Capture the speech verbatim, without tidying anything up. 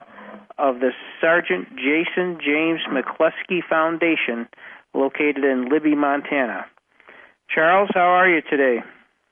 of the Sergeant Jason James McCluskey Foundation, located in Libby, Montana. Charles, how are you today?